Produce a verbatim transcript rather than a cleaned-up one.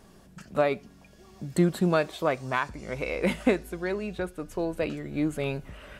like do too much like math in your head. It's really just the tools that you're using